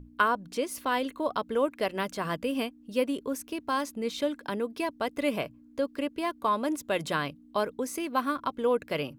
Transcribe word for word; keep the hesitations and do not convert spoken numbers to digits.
आप जिस फ़ाइल को अपलोड करना चाहते हैं यदि उसके पास निःशुल्क अनुज्ञा पत्र है तो कृपया कॉमन्स पर जाएँ और उसे वहाँ अपलोड करें।